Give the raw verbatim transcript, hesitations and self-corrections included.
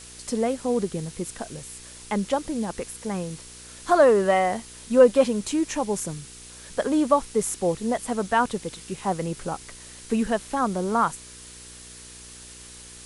to lay hold again of his cutlass, and jumping up exclaimed, "Hullo there! You are getting too troublesome. But leave off this sport, and let's have a bout of it if you have any pluck, for you have found the last